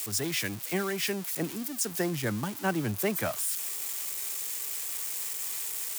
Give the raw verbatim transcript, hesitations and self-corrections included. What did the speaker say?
Stabilization, aeration, and even some things you might not even think of.